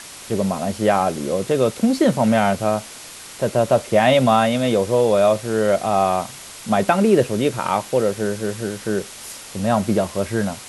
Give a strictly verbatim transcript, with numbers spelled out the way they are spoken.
这个马来西亚旅游，这个通信方面它它它它便宜吗？因为有时候我要是啊、买当地的手机卡，或者是是是是怎么样比较合适呢？